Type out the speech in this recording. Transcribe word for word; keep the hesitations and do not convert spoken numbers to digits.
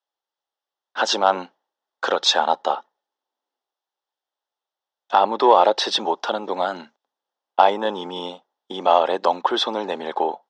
하지만 그렇지 않았다. 아무도 알아채지 못하는 동안 아이는 이미 이 마을에 넝쿨손을 내밀고